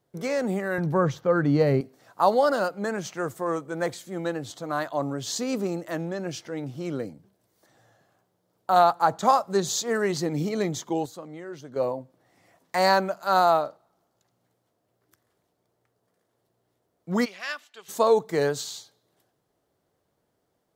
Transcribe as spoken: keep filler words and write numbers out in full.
Again here in verse thirty-eight, I want to minister for the next few minutes tonight on receiving and ministering healing. Uh, I taught this series in healing school some years ago, and uh, we have to focus